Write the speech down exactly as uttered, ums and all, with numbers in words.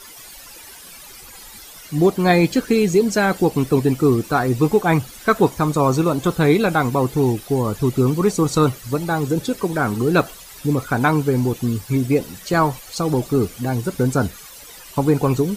Một ngày trước khi diễn ra cuộc tổng tuyển cử tại Vương quốc Anh, các cuộc thăm dò dư luận cho thấy là đảng bảo thủ của Thủ tướng Boris Johnson vẫn đang dẫn trước công đảng đối lập, nhưng mà khả năng về một nghị viện treo sau bầu cử đang rất lớn dần. Phóng viên Quang Dũng